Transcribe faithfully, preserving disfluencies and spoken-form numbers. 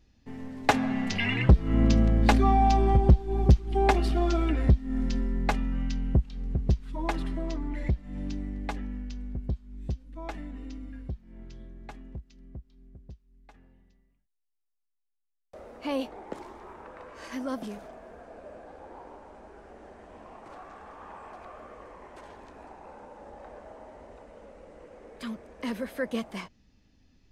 Hey, I love you. Don't ever forget that.